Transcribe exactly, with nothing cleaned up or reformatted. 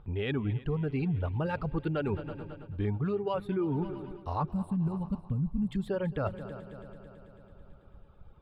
నేను వింటోన్నది నమ్మలేకపోతున్నాను. బెంగుళూరు వాసులు ఆకాశంలో ఒక తలుపును చూశారంట.